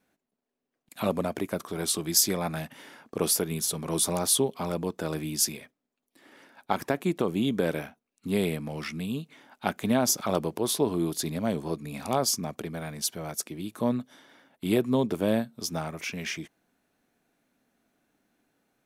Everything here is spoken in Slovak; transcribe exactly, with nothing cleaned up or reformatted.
alebo napríklad, ktoré sú vysielané prostredníctvom rozhlasu alebo televízie. Ak takýto výber nie je možný a kňaz alebo posluhujúci nemajú vhodný hlas na primeraný spevácky výkon, jednu, dve z náročnejších